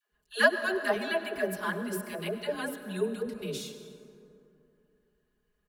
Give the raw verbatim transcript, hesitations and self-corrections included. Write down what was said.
لگ بگ دہہِ لٹہِ گژھان ڈسکنیکٹ حظ بلوٗٹُتھ نِش۔